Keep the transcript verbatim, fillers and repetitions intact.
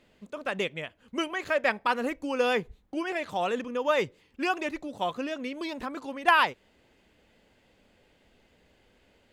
ตั้งแต่เด็กเนี่ยมึงไม่เคยแบ่งปันอะไรให้กูเลยกูไม่เคยขออะไรเลยมึงนะเว้ยเรื่องเดียวที่กูขอคือเรื่องนี้มึงยังทำให้กูไม่ได้